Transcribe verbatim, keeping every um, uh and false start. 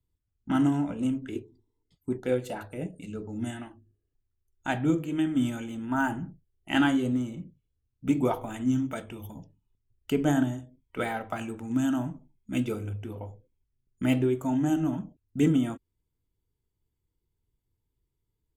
ma nongo Olimpic pud pe ocake i lobo meno. Adwoggi me miyo lim man en aye ni bino gwoko anyim pa tuko ki bene twero pa lobo meno me jolo tuko. Medo i kom meno bimiyo